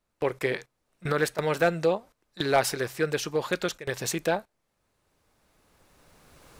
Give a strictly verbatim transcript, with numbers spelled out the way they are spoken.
porque no le estamos dando la selección de subobjetos que necesita